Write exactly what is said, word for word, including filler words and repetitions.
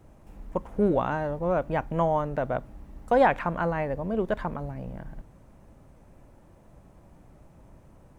ปวดหัวแล้วก็แบบอยากนอนแต่แบบก็อยากทำอะไรแต่ก็ไม่รู้จะทำอะไรอ่ะ